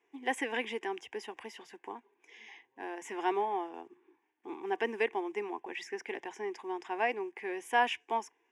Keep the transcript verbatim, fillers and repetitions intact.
Là, c'est vrai que j'étais un petit peu surprise sur ce point. Heu, c'est vraiment, heu, on on n'a pas de nouvelles pendant des mois, quoi, jusqu'à ce que la personne ait trouvé un travail donc heu, ça, je pense